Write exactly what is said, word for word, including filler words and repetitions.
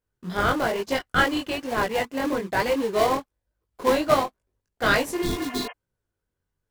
म्हामारेचें आनीक एक ल्हार येतलें म्हण्टाले न्ही गो? खंय गो, कांयच न्ही.